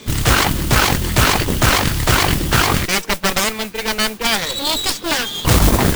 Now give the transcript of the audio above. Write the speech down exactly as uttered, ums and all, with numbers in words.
देश का प्रधानमंत्री का नाम क्या है? नीतीश कुमार।